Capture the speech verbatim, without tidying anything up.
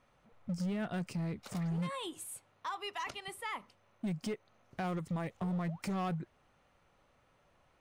Yeah, okay, fine. Nice! I'll be back in a sec. You get out of my... Oh my god.